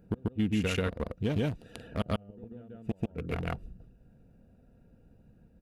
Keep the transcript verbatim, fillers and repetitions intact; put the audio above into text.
Huge jackpot. Yeah. Yeah. Uh, we'll go down Florida now.